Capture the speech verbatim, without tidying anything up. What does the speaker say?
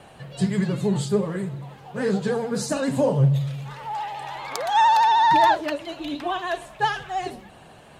to give you the full story. Ladies and gentlemen, Miss Sally Ford. Gracias, Nicky. Buenas tardes.